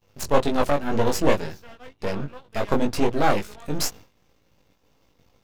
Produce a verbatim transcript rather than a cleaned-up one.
Spotting auf ein anderes Level. Denn er kommentiert live im